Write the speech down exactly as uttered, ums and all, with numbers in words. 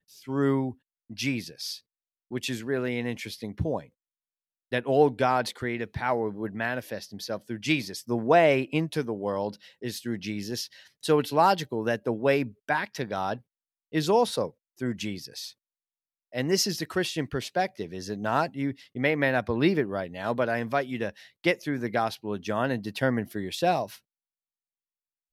through Jesus, which is really an interesting point, that all God's creative power would manifest himself through Jesus. The way into the world is through Jesus. So it's logical that the way back to God is also through Jesus. And this is the Christian perspective, is it not? You you may or may not believe it right now, but I invite you to get through the Gospel of John and determine for yourself.